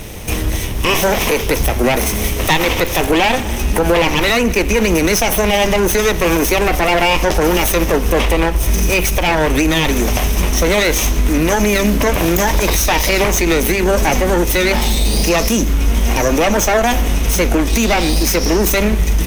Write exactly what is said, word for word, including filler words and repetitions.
Eso es espectacular, tan espectacular como la manera en que tienen en esa zona de Andalucía de pronunciar la palabra ajo con un acento autóctono extraordinario. Señores, no miento, no exagero si les digo a todos ustedes que aquí, a donde vamos ahora, se cultivan y se producen